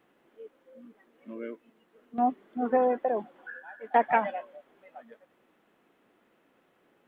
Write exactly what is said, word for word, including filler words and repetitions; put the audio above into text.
No veo. No, no se ve, pero está acá.